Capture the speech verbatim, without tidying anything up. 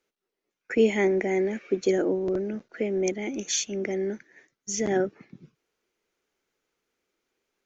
kwihangana, kugira ubuntu, kwemera inshingano zabo